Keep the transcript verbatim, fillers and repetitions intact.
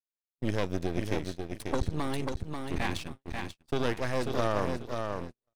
you have the dedication, open mind, open mind, passion, passion. So like I had, so um, um,